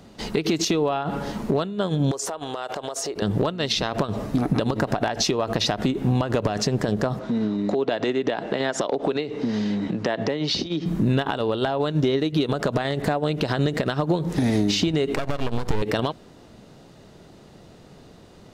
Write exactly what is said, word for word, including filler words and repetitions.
yake cewa wannan musamma ta masai din, wannan shafan da muka faɗa cewa ka shafi magabacin kanka ko da daidai da ɗan yatsa uku ne da danshi na alwala wanda ya rage maka bayan ka wanke hannunka na hagun shine kabar lamuta ya kalma